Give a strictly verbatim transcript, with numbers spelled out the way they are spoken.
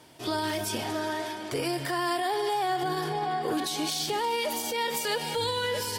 Платье, ты королева, учащает сердце пульс.